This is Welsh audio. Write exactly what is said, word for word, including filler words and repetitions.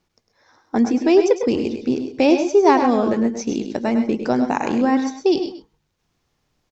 Ond i ddweud y gwir, beth sydd ar ôl yn y tŷ fyddai'n ddigon dda i werthu.